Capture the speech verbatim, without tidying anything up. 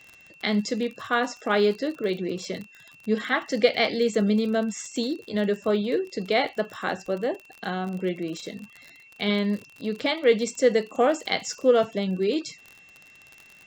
and to be passed prior to graduation. You have to get at least a minimum C in order for you to get the pass for the um, graduation. And you can register the course at School of Language